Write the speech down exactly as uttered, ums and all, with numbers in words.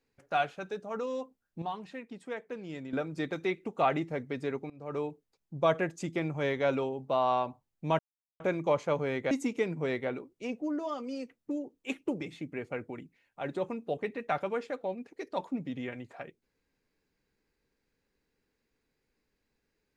তার সাথে ধরো মাংসের কিছু একটা নিয়ে নিলাম যেটাতে একটু কারি থাকবে, যেরকম ধরো বাটার চিকেন হয়ে গেল বা মাটন কষা হয়ে গেল, চিকেন হয়ে গেল, এগুলো আমি একটু একটু বেশি প্রেফার করি। আর যখন পকেটে টাকা পয়সা কম থাকে তখন বিরিয়ানি খাই।